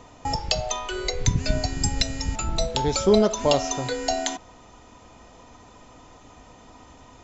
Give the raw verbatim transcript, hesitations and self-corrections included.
Рисунок Пасха.